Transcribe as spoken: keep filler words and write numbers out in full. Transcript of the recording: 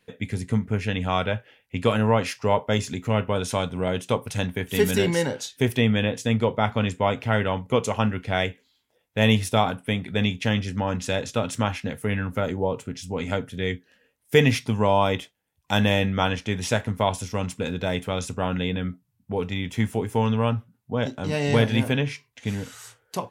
because he couldn't push any harder. He got in a right strop, basically cried by the side of the road, stopped for ten, fifteen minutes. fifteen minutes. fifteen minutes, then got back on his bike, carried on, got to one hundred k. Then he started think. Then he changed his mindset, started smashing it at three hundred thirty watts, which is what he hoped to do. Finished the ride, and then managed to do the second fastest run split of the day to Alistair Brownlee. And then what did he do? two forty-four on the run. Where um, yeah, yeah, where did yeah. he finish? Can you... Top